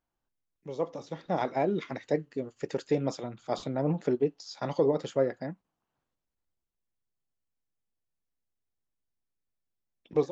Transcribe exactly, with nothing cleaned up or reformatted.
بالضبط، أصل إحنا على الأقل هنحتاج فطيرتين مثلًا، فعشان نعملهم في البيت هناخد وقت شوية، فاهم؟ بالضبط.